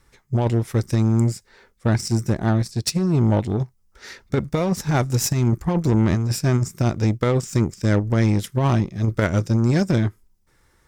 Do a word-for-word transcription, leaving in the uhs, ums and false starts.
model for things versus the Aristotelian model, but both have the same problem in the sense that they both think their way is right and better than the other.